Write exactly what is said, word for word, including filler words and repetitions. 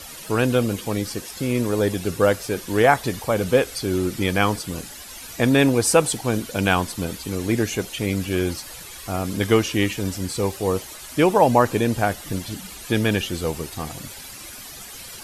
referendum in twenty sixteen related to Brexit reacted quite a bit to the announcement. And then with subsequent announcements, you know, leadership changes, um, negotiations and so forth, the overall market impact can t- diminishes over time.